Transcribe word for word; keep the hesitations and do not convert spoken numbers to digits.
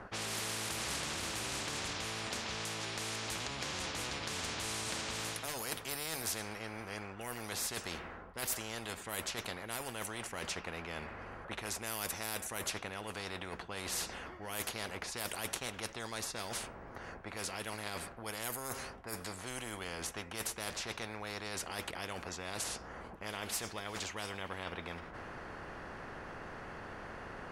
Oh, it, it ends in, in, in Lorman, Mississippi. That's the end of fried chicken, and I will never eat fried chicken again because now I've had fried chicken elevated to a place where I can't accept, I can't get there myself because I don't have whatever the, the voodoo is that gets that chicken the way it is, I, I don't possess, and I'm simply, I would just rather never have it again.